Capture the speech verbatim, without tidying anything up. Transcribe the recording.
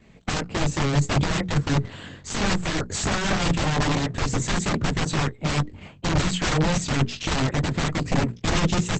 Casey is the director for Solar Making Reactors, associate professor at Industrial Research Chair at the Faculty of Energy Systems